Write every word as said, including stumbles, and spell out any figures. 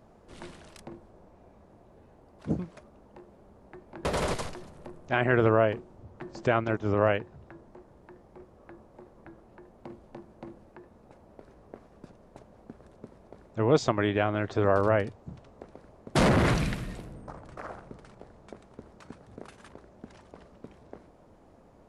Down here to the right. It's down there to the right. There was somebody down there to our right.